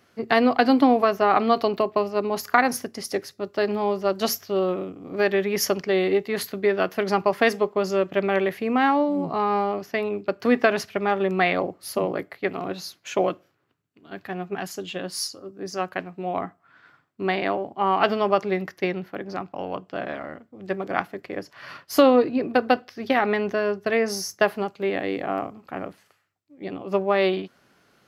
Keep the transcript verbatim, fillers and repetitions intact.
I know I don't know whether I'm not on top of the most current statistics, but I know that just uh, very recently it used to be that, for example, Facebook was a primarily female mm. uh, thing, but Twitter is primarily male. So, like, you know, just short uh, kind of messages. These are kind of more male. Uh, I don't know about LinkedIn, for example, what their demographic is. So, but but yeah, I mean, the, there is definitely a uh, kind of, you know, the way